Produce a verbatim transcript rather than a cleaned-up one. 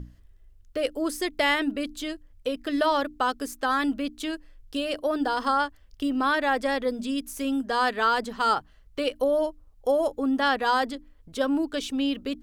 ते उस टैम बिच्च इक ल्हौर पाकिस्तान बिच्च केह् होंदा हा कि महाराजा रंजीत सिंह दा राज हा ते ओह् ओह् उं'दा राज जम्मू कश्मीर बिच्च